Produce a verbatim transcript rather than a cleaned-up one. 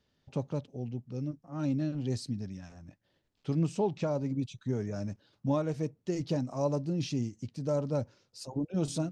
otokrat olduklarının aynen resmidir yani. Turnusol kağıdı gibi çıkıyor yani. Muhalefetteyken ağladığın şeyi iktidarda savunuyorsan